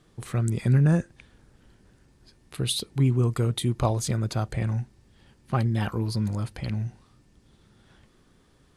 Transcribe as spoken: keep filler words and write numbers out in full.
from the internet. First, we will go to policy on the top panel, find N A T rules on the left panel.